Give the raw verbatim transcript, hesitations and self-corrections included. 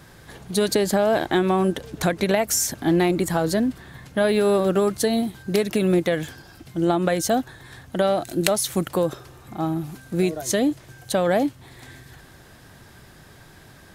जो चाहिँ छ amount thirty lakhs ninety thousand र यो रोड चाहिँ डेढ किलोमिटर लम्बाइ छ र दस फुटको विड्थ चाहिँ चौडाइ